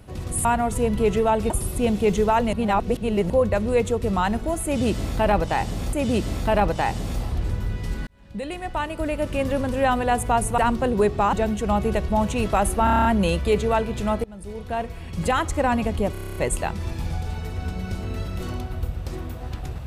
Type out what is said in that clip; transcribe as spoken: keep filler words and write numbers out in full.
और सीएम केजरीवाल के सीएम केजरीवाल ने दिल्ली को डब्ल्यूएचओ के मानकों से भी खरा बताया से भी खरा बताया दिल्ली में पानी को लेकर केंद्रीय मंत्री रामविलास पासवान सैंपल हुए पास जंग चुनौती तक पहुंची। पासवान ने केजरीवाल की चुनौती मंजूर कर जांच कराने का किया फैसला।